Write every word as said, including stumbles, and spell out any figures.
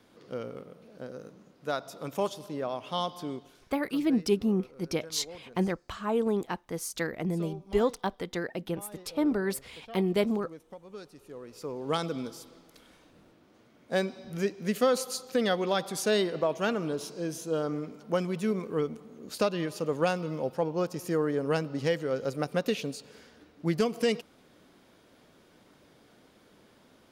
uh, uh, that unfortunately are hard to... They're even digging the ditch, and they're piling up this dirt, and then they built up the dirt against the timbers, and then we're... With probability theory, so randomness. And the, the first thing I would like to say about randomness is um, when we do study sort of random or probability theory and random behavior as mathematicians, we don't think